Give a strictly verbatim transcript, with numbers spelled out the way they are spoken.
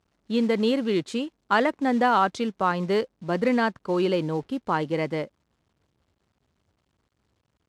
இந்த நீர்வீழ்ச்சி அலக்நந்தா ஆற்றில் பாய்ந்து பத்ரிநாத் கோயிலை நோக்கி பாய்கிறது.